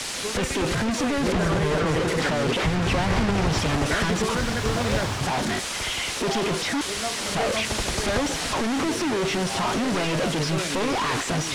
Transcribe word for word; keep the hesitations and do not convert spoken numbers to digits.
Receive principal evaluator over the approach and interact and understand the consequences of development. We take a two-approach. First, clinical solutions taught in a way that gives you full access